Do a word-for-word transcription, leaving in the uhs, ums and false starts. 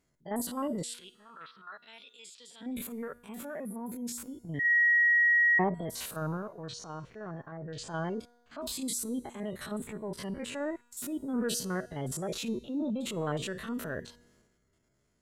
That's why the Sleep Number Smart Bed is designed for your ever-evolving sleep needs. A bed that's firmer or softer on either side helps you sleep at a comfortable temperature. Sleep Number Smart Beds let you individualize your comfort.